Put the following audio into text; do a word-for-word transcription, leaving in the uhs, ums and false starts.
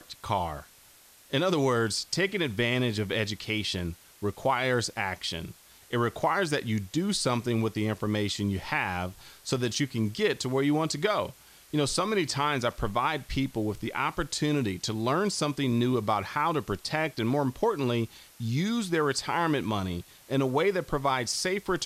parked car. In other words, taking advantage of education requires action. It requires that you do something with the information you have so that you can get to where you want to go. You know, so many times I provide people with the opportunity to learn something new about how to protect and, more importantly, use their retirement money in a way that provides safe returns